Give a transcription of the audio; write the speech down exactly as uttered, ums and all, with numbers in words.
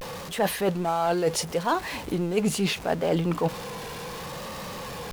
tu as fait de mal, et cetera. Il n'exige pas d'elle une compréhension.